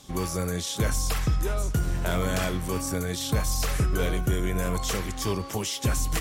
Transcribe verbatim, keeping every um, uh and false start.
بازنش رست همه الواتنش رست ولی ببینم چاقی تو رو پشت است